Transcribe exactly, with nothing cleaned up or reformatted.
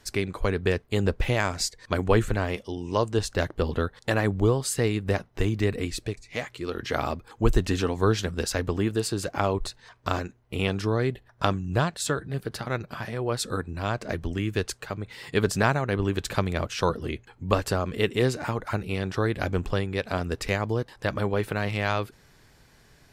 this game quite a bit in the past. My wife and I love this deck builder, and I will say that they did a spectacular job with the digital version of this. I believe this is out on Android. I'm not certain if it's out on iOS or not. I believe it's coming. If it's not out, I believe it's coming out shortly. But um, it is out on Android. I've been playing it on the tablet that my wife and I have.